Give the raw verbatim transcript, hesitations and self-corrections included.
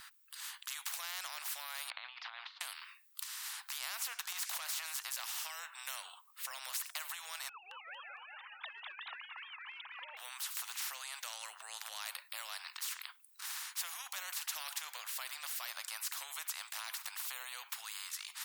Do you plan on flying anytime soon? The answer to these questions is a hard no for almost everyone in problems for the trillion-dollar worldwide airline industry. So who better to talk to about fighting the fight against COVID's impact than Ferio Pugliese?